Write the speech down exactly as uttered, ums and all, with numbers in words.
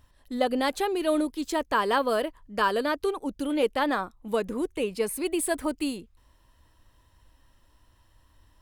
लग्नाच्या मिरवणुकीच्या तालावर दालनातून उतरून येताना वधू तेजस्वी दिसत होती.